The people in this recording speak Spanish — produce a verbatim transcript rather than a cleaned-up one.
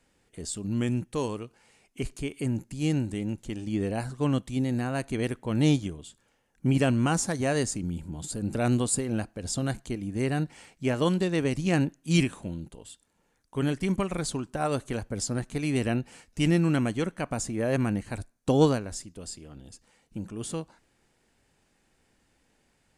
es un mentor, es que entienden que el liderazgo no tiene nada que ver con ellos. Miran más allá de sí mismos, centrándose en las personas que lideran y a dónde deberían ir juntos. Con el tiempo el resultado es que las personas que lideran tienen una mayor capacidad de manejar todas las situaciones, incluso